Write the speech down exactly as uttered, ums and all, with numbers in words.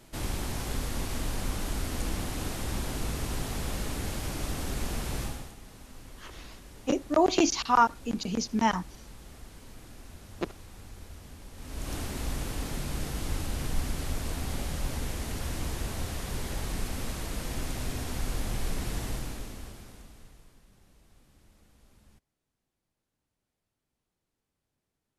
It brought his heart into his mouth.